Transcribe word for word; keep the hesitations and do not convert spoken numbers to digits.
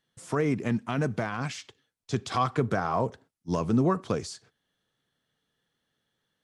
afraid and unabashed to talk about love in the workplace.